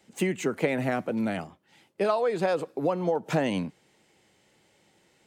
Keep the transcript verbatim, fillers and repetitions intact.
future can't happen now. It always has one more pain.